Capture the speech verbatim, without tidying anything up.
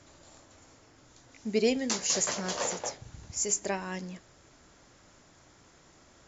беременна в шестнадцать сестра ани